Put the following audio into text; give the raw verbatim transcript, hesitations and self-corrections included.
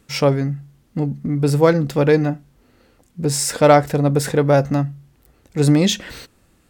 Що він? Ну, безвольна тварина, безхарактерна, безхребетна. Розумієш?